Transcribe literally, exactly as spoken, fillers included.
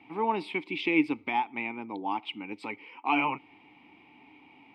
Everyone is Fifty Shades of Batman and the Watchmen. It's like, I own